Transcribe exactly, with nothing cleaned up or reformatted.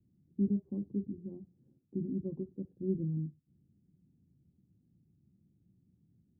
Wieder folgte dieser gegenüber Gustav Stresemann.